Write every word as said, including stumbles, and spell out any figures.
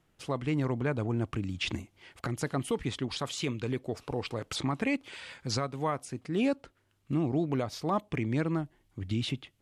ослабления рубля довольно приличные. В конце концов, если уж совсем далеко в прошлое посмотреть, за двадцать лет ну, рубль ослаб примерно в десять